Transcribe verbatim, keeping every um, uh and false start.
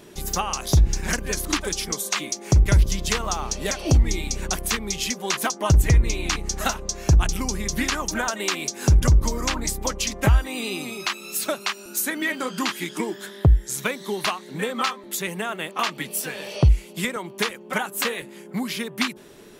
Tvář hrdé skutečnosti, každý dělá jak umí a chce mít život zaplacený, ha, a dluhy vyrovnaný, do koruny spočítaný. Jsem jednoduchý kluk, zvenkova nemám přehnané ambice, jenom té práce může být